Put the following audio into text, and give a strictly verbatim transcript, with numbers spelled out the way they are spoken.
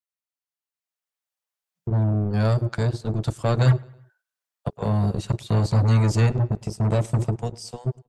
Hm, ja, okay, ist 'ne gute Frage. Aber ich habe so was noch nie gesehen mit diesem Waffenverbotszone.